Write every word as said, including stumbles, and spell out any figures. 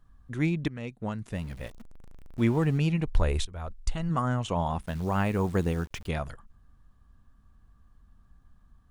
Agreed to make one thing of it. We were to meet at a place about ten miles off and ride over there together.